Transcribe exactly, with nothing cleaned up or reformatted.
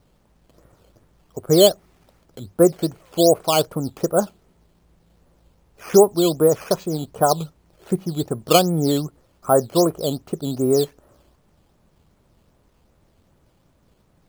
Up here, a Bedford four five ton tipper, short wheelbase chassis and cab, fitted with a brand new hydraulic end tipping gears,